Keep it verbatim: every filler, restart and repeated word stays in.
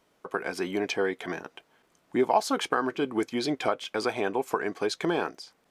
as a unitary command. We have also experimented with using touch as a handle for in-place commands.